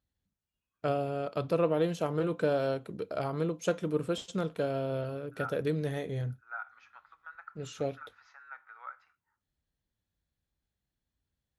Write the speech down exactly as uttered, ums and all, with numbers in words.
آه، اتدرب عليه، مش هعمله ك ك- اعمله بشكل بروفيشنال ك لا كتقديم نهائي يعني. لا، مش مطلوب منك مش بروفيشنال شرط. في سنك دلوقتي.